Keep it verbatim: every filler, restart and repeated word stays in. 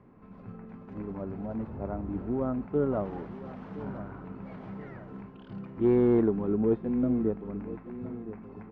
Ini lumba-lumba nih sekarang dibuang ke laut. Ye, lumba-lumba seneng dia teman-teman, seneng dia.